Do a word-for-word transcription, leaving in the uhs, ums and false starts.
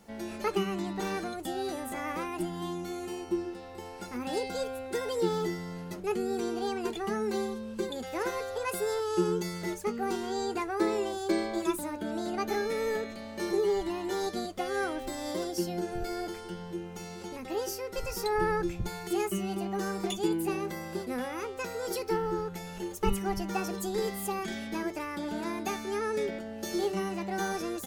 пока не пробудился день. Рыбки в глубине, над ними дремлят волны, не тонут и во сне, спокойны и довольны, и на сотни миль вокруг не видно ни китов, ни щук. На крышу петушок сел с ветерком крутиться, но отдохни чуток, спать хочет даже птица.